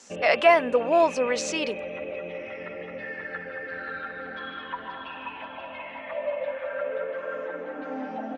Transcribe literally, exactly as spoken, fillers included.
Again, the walls are receding.